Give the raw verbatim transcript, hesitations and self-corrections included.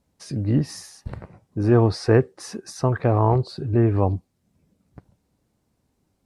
Gis zéro sept cent quarante Les Vans